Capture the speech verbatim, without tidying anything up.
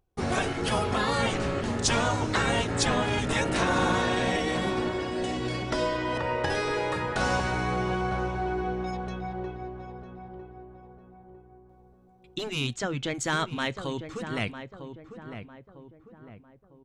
朋友们，就爱教育电台。英语教育专家 Michael Putlag